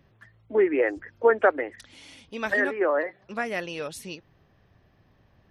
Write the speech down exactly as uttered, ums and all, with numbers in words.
Muy bien, cuéntame. Imagino, vaya lío, ¿eh? Vaya lío, sí.